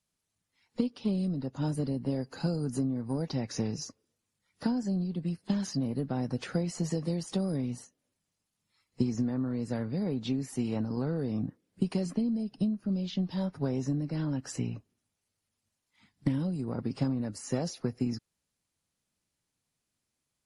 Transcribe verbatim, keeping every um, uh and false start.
They came and deposited their codes in your vortexes, causing you to be fascinated by the traces of their stories. These memories are very juicy and alluring because they make information pathways in the galaxy. Now you are becoming obsessed with these